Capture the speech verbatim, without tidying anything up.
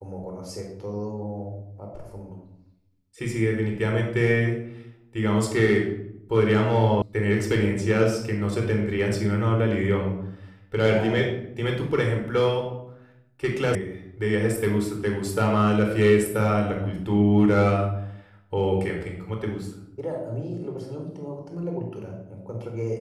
como conocer todo a profundo. Sí, sí, definitivamente, digamos que podríamos tener experiencias que no se tendrían si uno no habla el idioma. Pero a ver, Claro. dime, dime tú, por ejemplo, ¿qué clase de viajes te gusta? ¿Te gusta más la fiesta, la cultura? ¿O qué, en fin, cómo te gusta? Mira, a mí lo personalmente me gusta más la cultura. Encuentro que